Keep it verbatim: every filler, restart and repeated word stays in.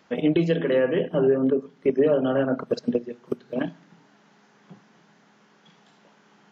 Integer கிடையாது, அது வந்து இது, அதனால எனக்கு பெர்சன்டேஜ் கொடுத்துக்கிறேன்.